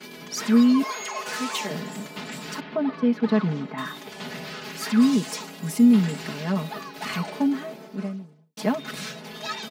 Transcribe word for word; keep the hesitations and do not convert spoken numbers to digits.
Sweet creature. 첫 번째 소절입니다. Sweet, 무슨 의미일까요? 달콤한 이라는 의미죠.